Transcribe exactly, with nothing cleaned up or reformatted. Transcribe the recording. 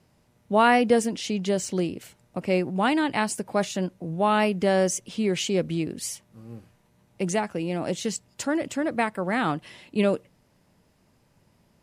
Why doesn't she just leave? Okay, why not ask the question, why does he or she abuse? Mm-hmm. Exactly. You know, it's just turn it turn it back around. You know,